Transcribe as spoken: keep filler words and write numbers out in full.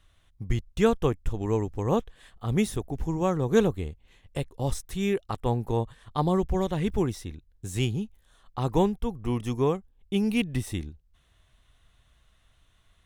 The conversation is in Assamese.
বিত্তীয় তথ্যবোৰৰ ওপৰত আমি চকু ফুৰোৱাৰ লগে লগে এক অস্থিৰ আতংক আমাৰ ওপৰত আহি পৰিছিল যি আগন্তুক দুৰ্যোগৰ ইংগিত দিছিল।